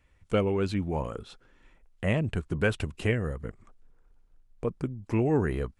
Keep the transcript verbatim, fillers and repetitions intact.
fellow as he was, and took the best of care of him. But the glory of